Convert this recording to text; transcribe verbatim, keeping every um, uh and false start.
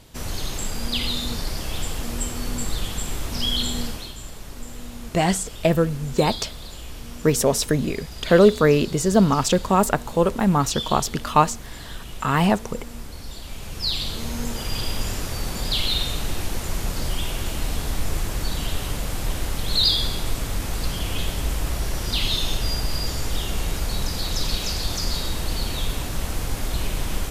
Best ever yet resource for you. Totally free. This is a masterclass. I've called it my masterclass because I have put